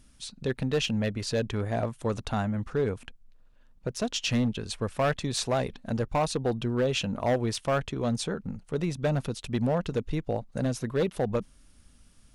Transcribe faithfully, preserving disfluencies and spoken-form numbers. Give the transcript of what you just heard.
their condition may be said to have for the time improved. But such changes were far too slight, and their possible duration always far too uncertain, for these benefits to be more to the people than as the grateful but